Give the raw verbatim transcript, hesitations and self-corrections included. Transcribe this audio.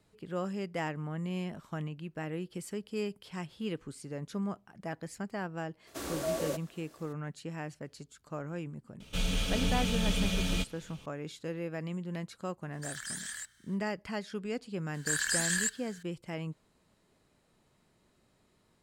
راه درمان خانگی برای کسایی که کحیر پوستی دارن، چون ما در قسمت اول توضیح دادیم که کرونا چی هست و چه کارهایی میکنه، ولی بعضی هستن که پوستاشون خارش داره و نمیدونن چی کار کنن در خونه. در تجربیاتی که من داشتم، یکی از بهترین